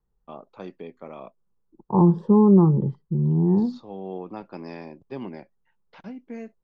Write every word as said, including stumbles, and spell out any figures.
あ、台北から。あ、そうなんですね。そう、なんかね、でもね、台北